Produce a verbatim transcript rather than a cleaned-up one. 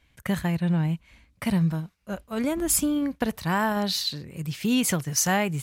de carreira, não é? Caramba, olhando assim para trás, é difícil, eu sei,